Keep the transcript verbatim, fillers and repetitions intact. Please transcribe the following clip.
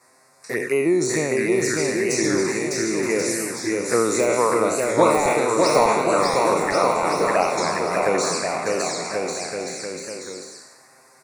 It is going to get if there's ever a what happened because